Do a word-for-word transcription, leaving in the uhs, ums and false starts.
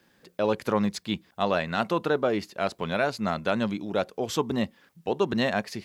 elektronicky, ale aj na to treba ísť aspoň raz na daňový úrad osobne. Podobne, ak si